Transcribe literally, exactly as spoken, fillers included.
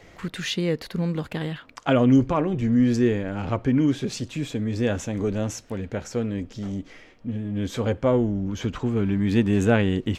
touchés tout au long de leur carrière. Alors nous parlons du musée. Rappelez-nous où se situe ce musée à Saint-Gaudens pour les personnes qui ne sauraient pas où se trouve le musée des Arts et, et